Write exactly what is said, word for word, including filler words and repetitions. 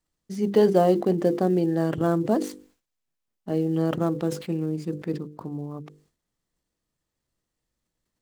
Si te has dado cuenta también las rampas, hay unas rampas que uno dice, pero ¿cómo va?